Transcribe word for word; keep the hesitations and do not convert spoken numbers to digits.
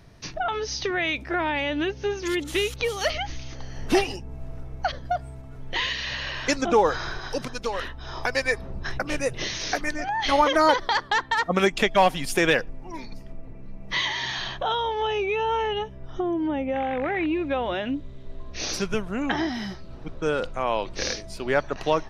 I'm straight crying. This is ridiculous. In the door. Open the door. I'm in it. I'm in it. I'm in it. No, I'm not. I'm gonna kick off you. Stay there. Oh my god. Oh my god. Where are you going? To the room. With the. Oh, okay. So we have to plug